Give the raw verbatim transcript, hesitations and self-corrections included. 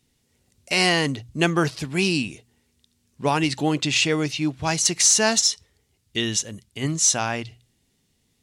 And number three, Ronnie's going to share with you why success is an inside